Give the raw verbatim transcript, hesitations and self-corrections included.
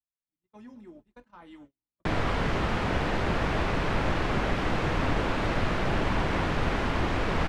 พี่ก็ยุ่งอยู่พี่ก็ถ่ายอยู่